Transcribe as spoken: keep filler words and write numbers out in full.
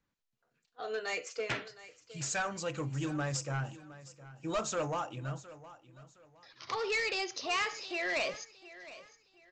On the nightstand. He sounds like a real nice guy. He loves her a lot, you know? Oh, here it is. Cass Harris.